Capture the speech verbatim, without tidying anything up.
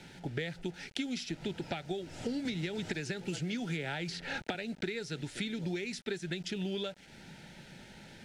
Coberto que o Instituto pagou um milhão e trezentos mil reais para a empresa do filho do ex-presidente Lula